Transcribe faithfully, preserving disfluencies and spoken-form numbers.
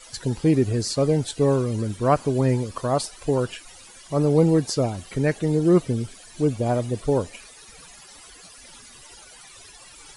has completed his southern storeroom and brought the wing across the porch on the windward side, connecting the roofing with that of the porch.